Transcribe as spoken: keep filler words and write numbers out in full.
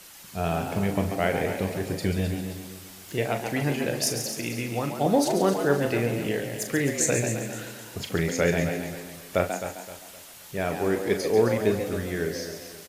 uh, coming up on Friday. Don't forget to tune in. Yeah, three hundred episodes, baby. One, almost one for every day of the year. It's pretty exciting. That's pretty exciting. That's, yeah, we're, it's already been three years.